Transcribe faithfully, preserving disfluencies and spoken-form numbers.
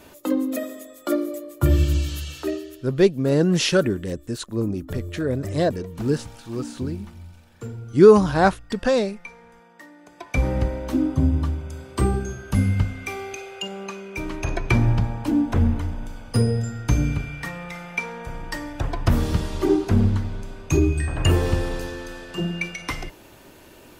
The big men shuddered at this gloomy picture and added listlessly, "You'll have to pay."